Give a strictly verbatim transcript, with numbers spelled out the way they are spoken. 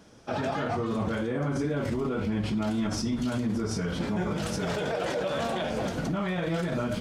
A gente ajuda no V L E, mas ele ajuda a gente na linha cinco e na linha dezessete. Então tá certo. Não, é, é verdade.